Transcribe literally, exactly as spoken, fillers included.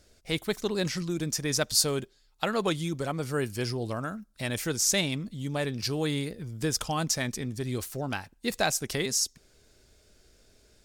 Hey, quick little interlude in today's episode. I don't know about you, but I'm a very visual learner. And if you're the same, you might enjoy this content in video format. If that's the case,